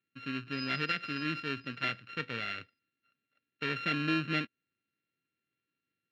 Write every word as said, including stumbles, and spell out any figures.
he was doing that. He'd actually researched and talked to Triple A. There was some movement